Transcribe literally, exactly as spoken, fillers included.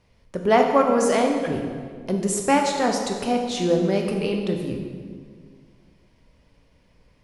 The Black One was angry and dispatched us to catch you and make an end of you.